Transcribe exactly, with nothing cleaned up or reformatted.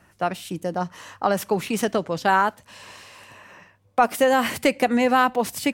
starší teda, ale zkouší se to pořád. Pak teda ty krmivá postřiky